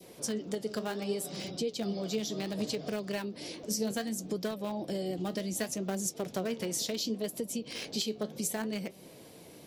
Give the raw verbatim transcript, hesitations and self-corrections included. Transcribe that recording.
co dedykowane jest dzieciom, młodzieży, mianowicie program związany z budową, modernizacją bazy sportowej. To jest sześć inwestycji dzisiaj podpisanych.